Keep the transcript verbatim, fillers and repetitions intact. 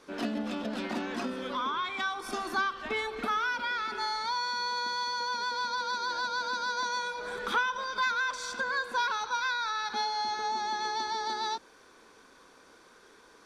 аяусыз ақпен қараның қабылда ашты сабағын.